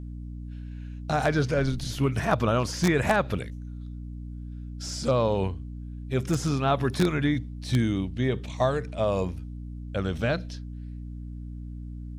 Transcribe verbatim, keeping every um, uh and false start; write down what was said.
I, I just, I just, just wouldn't happen. I don't see it happening. So, if this is an opportunity to be a part of an event